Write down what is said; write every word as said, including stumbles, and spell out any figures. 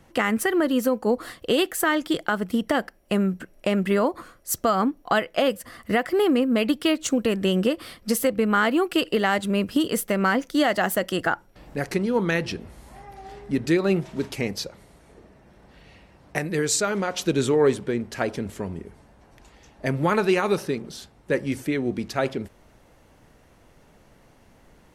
Cancer मरीजों को एक साल की अवधि तक एम्ब्रियो, स्पर्म और एग्स रखने में मेडिकेयर छूटें देंगे, जिसे बीमारियों के इलाज में भी इस्तेमाल किया जा सकेगा। Now, can you imagine you're dealing with cancer and there is so much that has always been taken from you, and one of the other things that you fear will be taken